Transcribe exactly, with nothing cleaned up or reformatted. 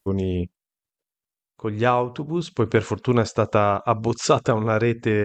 con i- con gli autobus, poi per fortuna è stata abbozzata una rete